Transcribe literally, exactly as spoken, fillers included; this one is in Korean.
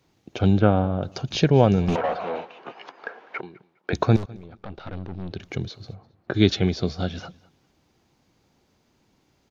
전자 터치로 하는 거라서 좀 메커니즘이 약간 다른 부분들이 좀 있어서 그게 재밌어서 사실 사,